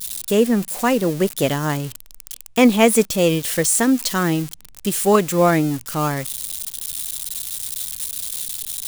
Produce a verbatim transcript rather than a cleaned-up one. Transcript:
gave him quite a wicked eye, and hesitated for some time before drawing a card.